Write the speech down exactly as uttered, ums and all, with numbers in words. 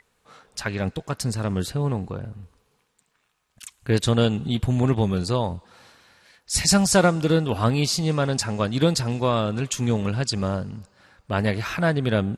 자기랑 똑같은 사람을 세우는 거예요. 그래서 저는 이 본문을 보면서 세상 사람들은 왕이 신임하는 장관, 이런 장관을 중용을 하지만 만약에 하나님이란